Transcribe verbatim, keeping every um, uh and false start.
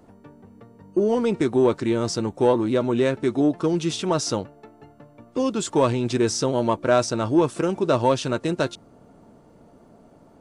O homem pegou a criança no colo e a mulher pegou o cão de estimação. Todos correm em direção a uma praça na rua Franco da Rocha na tentativa